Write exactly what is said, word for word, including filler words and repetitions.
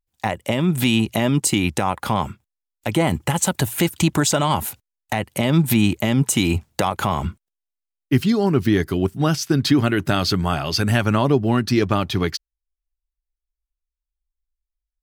at m v m t dot com. Again, that's up to fifty percent off at m v m t dot com. If you own a vehicle with less than two hundred thousand miles and have an auto warranty about to expire,